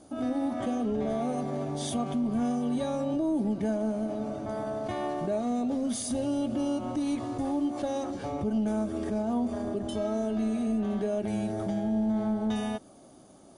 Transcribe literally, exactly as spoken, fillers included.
Bukanlah suatu hal yang mudah, namun sedetik pun tak pernah kau berpaling dariku.